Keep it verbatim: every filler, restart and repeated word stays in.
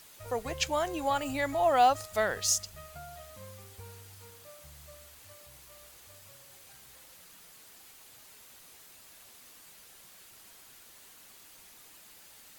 for which one you want to hear more of first.